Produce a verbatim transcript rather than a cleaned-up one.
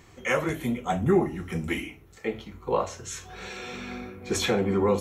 everything I knew you can be. Thank you, Colossus. Just trying to be the world's